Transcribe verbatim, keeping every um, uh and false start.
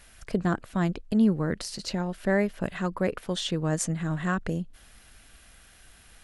could not find any words to tell Fairyfoot how grateful she was and how happy.